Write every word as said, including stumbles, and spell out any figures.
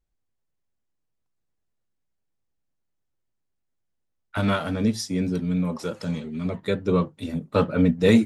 انا انا نفسي ينزل منه اجزاء تانية، لان انا بجد ببقى يعني ببقى متضايق